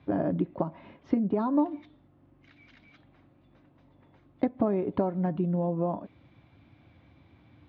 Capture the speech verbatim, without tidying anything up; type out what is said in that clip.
eh, di qua. Sentiamo e poi torna di nuovo.